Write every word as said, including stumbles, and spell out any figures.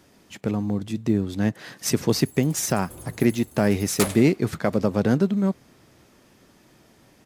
Pelo amor de Deus, né? Se fosse pensar, acreditar e receber, eu ficava da varanda do meu